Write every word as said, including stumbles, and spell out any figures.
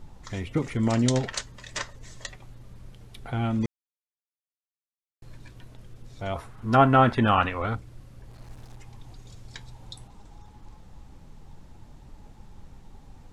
instruction manual and well, nine ninety-nine it were.